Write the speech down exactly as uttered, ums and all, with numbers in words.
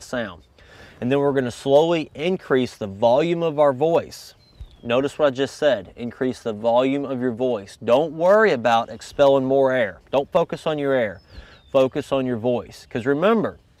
sound. And then we're going to slowly increase the volume of our voice. Notice what I just said, increase the volume of your voice. Don't worry about expelling more air. Don't focus on your air. Focus on your voice. Because remember,